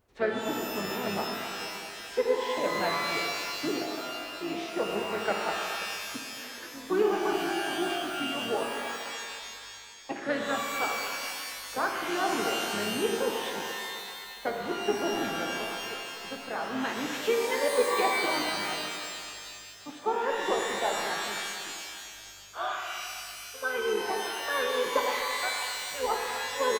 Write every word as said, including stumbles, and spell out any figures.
真是不明白，这个血脉是你什么会干嘛？不要问你是我，可以让他как необычно, не души, как будто бы вымерла. Вы правы, маленький, не написать. Ну, скоро отборку должна быть. Маленькая, маленькая, вот, вот.